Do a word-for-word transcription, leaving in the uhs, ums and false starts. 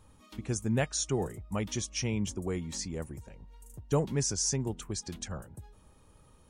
because the next story might just change the way you see everything. Don't miss a single twisted turn.